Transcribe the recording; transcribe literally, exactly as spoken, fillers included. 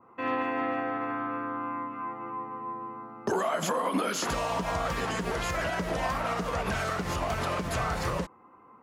Right from the start, you wish I had water, I never thought to die through.